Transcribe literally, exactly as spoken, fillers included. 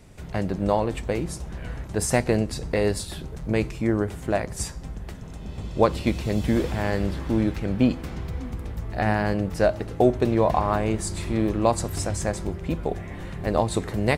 and the knowledge base. The second is to make you reflect what you can do and who you can be. And uh, it opened your eyes to lots of successful people and also connect